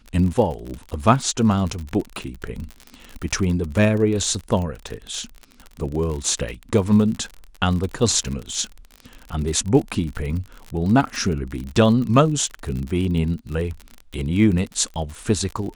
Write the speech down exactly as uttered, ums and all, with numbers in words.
involve a vast amount of bookkeeping between the various authorities, the world state government and the customers, and this bookkeeping will naturally be done most conveniently in units of physical